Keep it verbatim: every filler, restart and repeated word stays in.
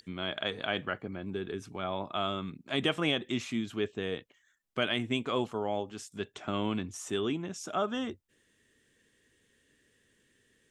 I, I, I'd recommend it as well. Um, I definitely had issues with it, but I think overall, just the tone and silliness of it